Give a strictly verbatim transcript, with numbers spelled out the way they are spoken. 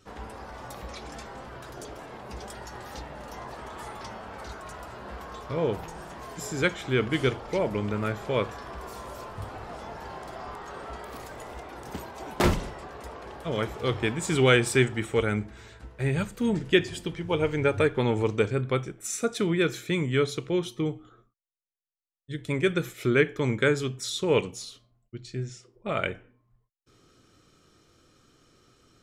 Oh, this is actually a bigger problem than I thought. Oh, I, okay, this is why I saved beforehand. I have to get used to people having that icon over their head, but it's such a weird thing. You're supposed to... You can get deflect on guys with swords, which is why.